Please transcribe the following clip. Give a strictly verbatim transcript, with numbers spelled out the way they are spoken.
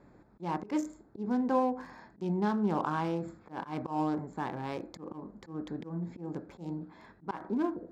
Yeah, because even though they numb your eyes, the eyeball inside, right, to to to don't feel the pain, but you know,